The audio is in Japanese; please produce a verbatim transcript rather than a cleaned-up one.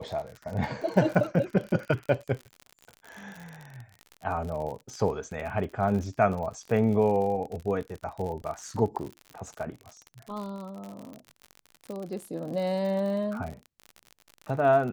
者ですかね。あの、そうですね。やはり感じたのは、スペイン語を覚えてた方がすごく助かりますね。ああ、そうですよね。はい。ただ、